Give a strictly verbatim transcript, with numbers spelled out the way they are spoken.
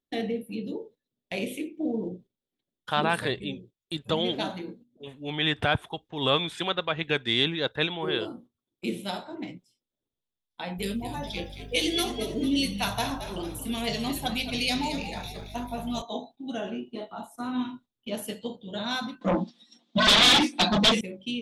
né, devido a esse pulo do, Caraca, e- do então militar o, dele. o- o militar ficou pulando em cima da barriga dele até ele morrer. Pulando. Exatamente. Aí deu hemorragia. Ele não, o militar estava pulando em cima, mas ele não sabia que ele ia morrer. Achava que estava fazendo uma tortura ali, que ia passar, que ia ser torturado e pronto. Mas aconteceu que